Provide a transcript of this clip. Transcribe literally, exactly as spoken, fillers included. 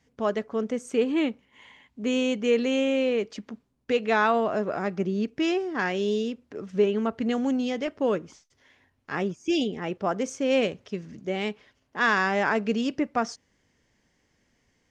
Pode acontecer de dele, tipo, pegar o- a, a gripe, aí vem uma pneumonia depois. Aí sim, aí pode ser que, né? Ah, a gripe passou.